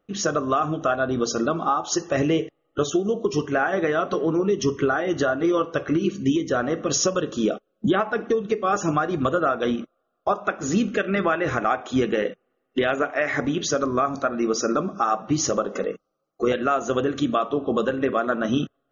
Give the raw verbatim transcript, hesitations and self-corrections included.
सल्लल्लाहु ताला अलैहि वसल्लम आपसे पहले रसूलों को झुटलाया गया तो उन्होंने झुटलाए जाने और तकलीफ दिए जाने पर सब्र किया, यहाँ तक कि उनके पास हमारी मदद आ गई और तकजीब करने वाले हलाक किए गए। लिहाजा ए हबीब सल्लल्लाहु अलैहि वसल्लम आप भी सब्र करें। कोई अल्लाह अज़्ज़ व जल की बातों को बदलने वाला नहीं,